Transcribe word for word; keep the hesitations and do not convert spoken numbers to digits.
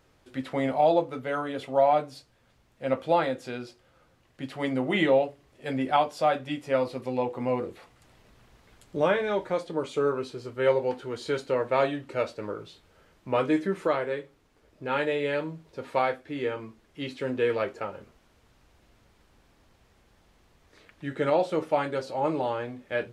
between all of the various rods and appliances between the wheel and the outside details of the locomotive. Lionel Customer Service is available to assist our valued customers Monday through Friday, nine A M to five P M Eastern Daylight Time. You can also find us online at